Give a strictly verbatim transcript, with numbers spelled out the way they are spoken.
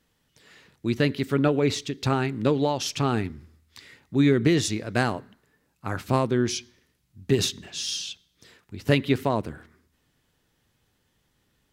We thank you for no wasted time, no lost time. We are busy about our Father's business. We thank you, Father.